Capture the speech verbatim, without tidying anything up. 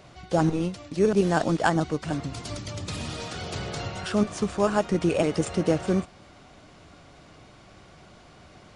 Dani, Jürgena und Anna bekannten. Schon zuvor hatte die älteste der fünf